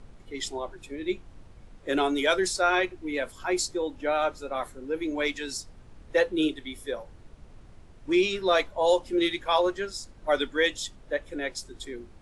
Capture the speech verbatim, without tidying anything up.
educational opportunity. And on the other side, we have high-skilled jobs that offer living wages that need to be filled. We, like all community colleges, are the bridge that connects the two.